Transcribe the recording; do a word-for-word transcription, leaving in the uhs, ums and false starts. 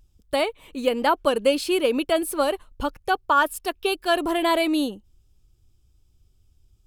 ते यंदा परदेशी रेमिटन्सवर फक्त पाच टक्के कर भरणारे मी.